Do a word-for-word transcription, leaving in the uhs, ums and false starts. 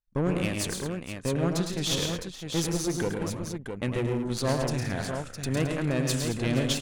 Bowen answered. They wanted his ship. His was a good one, and they were resolved to have, to make amends for the damage